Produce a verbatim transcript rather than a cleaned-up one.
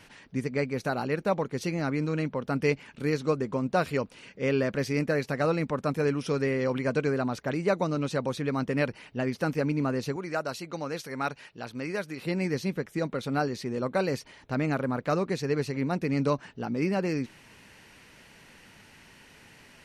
Dice que hay que estar alerta porque siguen habiendo un importante riesgo de contagio. El presidente ha destacado la importancia del uso de obligatorio de la mascarilla cuando no sea posible mantener la distancia mínima de seguridad, así como de extremar las medidas de higiene y desinfección personales y de locales. También ha remarcado que se debe seguir manteniendo la medida de